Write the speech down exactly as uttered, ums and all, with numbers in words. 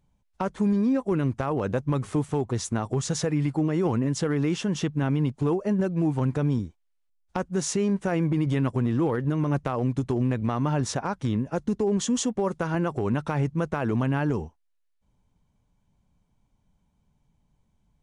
At humingi ako ng tawad at mag-focus na ako sa sarili ko ngayon and sa relationship namin ni Chloe and nag-move on kami. At the same time binigyan ako ni Lord ng mga taong totoong nagmamahal sa akin at totoong susuportahan ako na kahit matalo manalo.